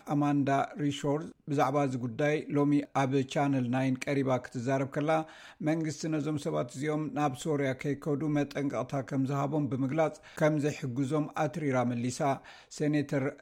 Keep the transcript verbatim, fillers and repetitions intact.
ኣማንዳ ሪሾርድ ብዛዕባ እዚ ጉዳይ ሎሚ ኣብ ቻነል ናይን ቀሪባ ክትዛረብ ከላ መንግስቲ ነዞም ሰባት እዚኦም ናብ ሶርያ ከይከዱ መጠንቀቕታ ከም ዝሃቦም ብምግላጽ ከም ዘይሕግዞም ኣትሪራ መሊሳ ሴኔተር